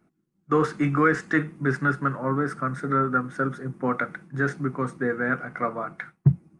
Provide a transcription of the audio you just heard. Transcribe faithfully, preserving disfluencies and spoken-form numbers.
Those egoistic businessmen always considered themselves important just because they wear a cravat.